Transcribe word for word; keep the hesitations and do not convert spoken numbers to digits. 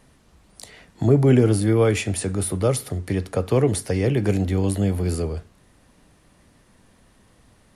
Мы были развивающимся государством, перед которым стояли грандиозные вызовы.